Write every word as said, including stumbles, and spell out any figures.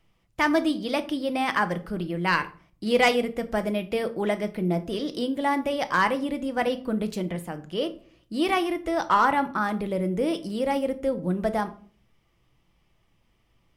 தமது இலக்கு என அவர் கூறியுள்ளார். ஈராயிரத்து பதினெட்டு உலக கிண்ணத்தில் இங்கிலாந்தை அரையிறுதி வரை கொண்டு சென்ற சவுத்கேட் ஈராயிரத்து ஆறாம் ஆண்டிலிருந்து ஈராயிரத்து ஒன்பதாம்